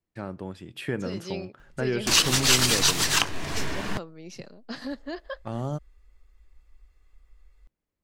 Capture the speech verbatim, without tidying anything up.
上的东西却能从，那就是空中的东西，很明显了啊。